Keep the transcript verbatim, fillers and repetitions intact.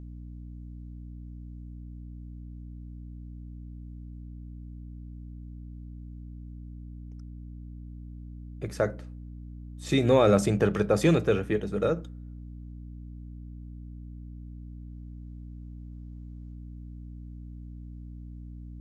Exacto. Sí, no, a las interpretaciones te refieres, ¿verdad?